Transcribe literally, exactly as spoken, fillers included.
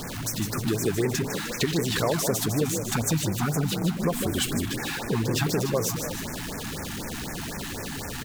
die Tobias erwähnte, stellte sich raus, dass Tobias tatsächlich wahnsinnig gut Block gespielt. Und ich hatte sowas